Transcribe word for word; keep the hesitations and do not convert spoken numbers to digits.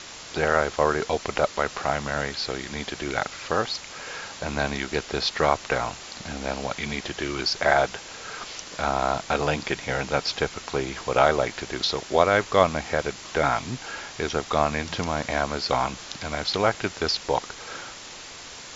There I've already opened up my primary, so you need to do that first, and then you get this drop down, and then what you need to do is add uh, a link in here, and that's typically what I like to do. So what I've gone ahead and done is I've gone into my Amazon and I've selected this book.